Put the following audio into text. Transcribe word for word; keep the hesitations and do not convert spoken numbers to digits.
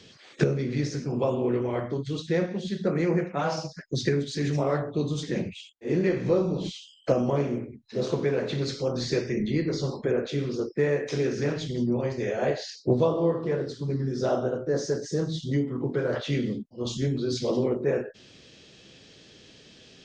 tendo em vista que o valor é o maior de todos os tempos e também o repasse, nós queremos que seja o maior de todos os tempos. Elevamos o tamanho das cooperativas que podem ser atendidas, são cooperativas até trezentos milhões de reais. O valor que era disponibilizado era até setecentos mil por cooperativa, nós subimos esse valor até